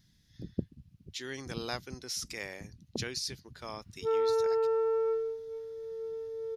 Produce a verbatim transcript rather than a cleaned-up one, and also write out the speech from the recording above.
During the Lavender Scare, Joseph McCarthy used academic